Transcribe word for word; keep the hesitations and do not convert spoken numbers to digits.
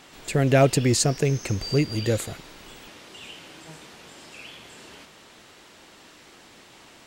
turned out to be something completely different.